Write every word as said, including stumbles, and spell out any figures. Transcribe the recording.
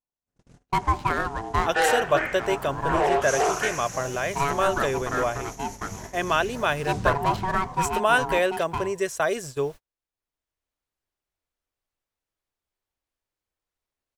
अक्सर वक़्त ते कंपनी जी तरक़ी खे मापण लाइ इस्तेमाल कयो वेंदो आहे ऐं माली माहिरनि तर्फ़ां इस्तेमाल कयल कंपनी जे साइज़ जो